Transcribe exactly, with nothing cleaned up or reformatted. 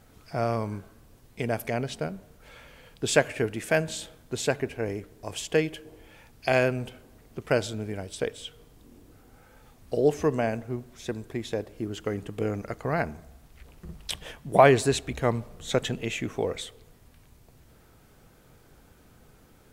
um, in Afghanistan, the Secretary of Defense, the Secretary of State, and the President of the United States. All for a man who simply said he was going to burn a Quran. Why has this become such an issue for us?